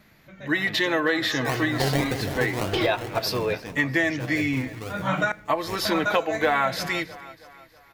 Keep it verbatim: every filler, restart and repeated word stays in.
Regeneration precedes faith. Yeah, absolutely. And then the, I was listening to a couple guys, Steve